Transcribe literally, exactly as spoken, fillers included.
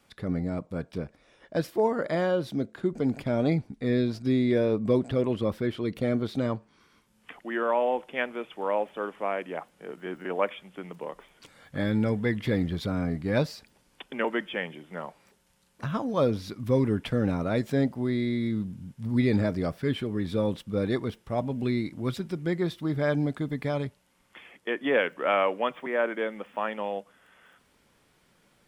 coming up. But uh, as far as Macoupin County, is the uh, vote totals officially canvassed now? We are all canvassed. We're all certified. Yeah, the, the election's in the books. And no big changes, I guess? No big changes, no. How was voter turnout? I think we we didn't have the official results, but it was probably, was it the biggest we've had in Macoupin County? It, yeah, uh, once we added in the final